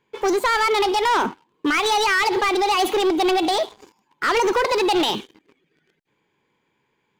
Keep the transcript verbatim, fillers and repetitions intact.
புதுசாவா நினைக்கணும். மரியாதை ஆளுக்கு பாதி பேர் ஐஸ்கிரீம் தின்னுங்கட்டி அவளுக்கு கொடுத்துட்டு தின்னு.